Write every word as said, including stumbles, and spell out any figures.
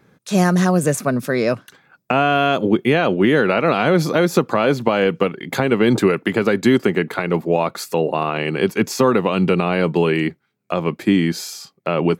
Cam, how was this one for you? Uh, w- yeah, weird. I don't know. I was I was surprised by it, but kind of into it because I do think it kind of walks the line. It's it's sort of undeniably of a piece uh, with